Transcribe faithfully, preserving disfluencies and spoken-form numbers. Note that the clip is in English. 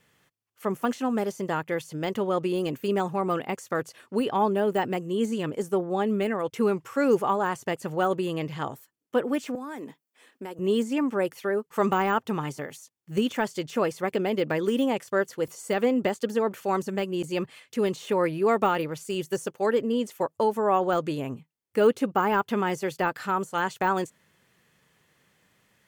From functional medicine doctors to mental well-being and female hormone experts, we all know that magnesium is the one mineral to improve all aspects of well-being and health. But which one? Magnesium Breakthrough from Bioptimizers, the trusted choice recommended by leading experts with seven best-absorbed forms of magnesium to ensure your body receives the support it needs for overall well-being. Go to bioptimizers dot com slash balance.